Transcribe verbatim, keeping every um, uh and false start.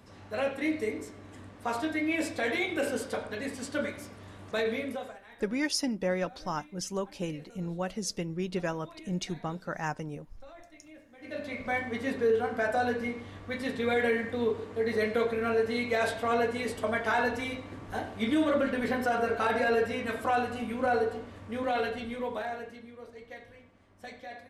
There are three things. First thing is studying the system, that is systemics, by means of... The Rierson burial plot was located in what has been redeveloped into Bunker Avenue. Third thing is medical treatment, which is based on pathology, which is divided into, that is endocrinology, gastrology, stomatology, uh, innumerable divisions are there, cardiology, nephrology, urology, neurology, neurobiology, neuropsychiatry, psychiatry.